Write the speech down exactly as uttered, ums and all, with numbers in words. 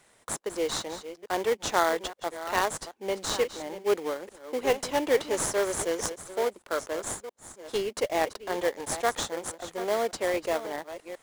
expedition under charge of past midshipman Woodworth, who had tendered his services for the purpose, he to act under instructions of the military governor